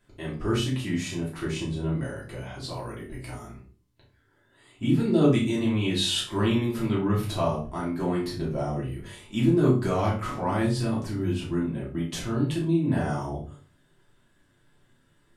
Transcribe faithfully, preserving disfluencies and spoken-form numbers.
and persecution of Christians in America has already begun. Even though the enemy is screaming from the rooftop, "I'm going to devour you," even though God cries out through his remnant, "Return to me now,"